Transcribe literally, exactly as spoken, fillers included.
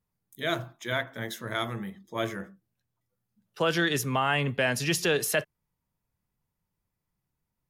Yeah, Jack, thanks for having me. Pleasure. Pleasure is mine, Ben. So just to set